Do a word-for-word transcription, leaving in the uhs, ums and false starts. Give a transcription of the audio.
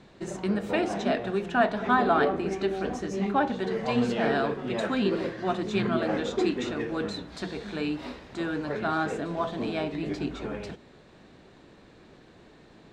In the first chapter we've tried to highlight these differences in quite a bit of detail between what a general English teacher would typically do in the class and what an E A P teacher would typically do.